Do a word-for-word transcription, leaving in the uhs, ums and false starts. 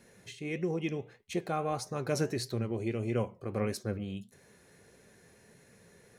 Ještě jednu hodinu čeká vás na Gazetisto nebo Hero Hero. Probrali jsme v ní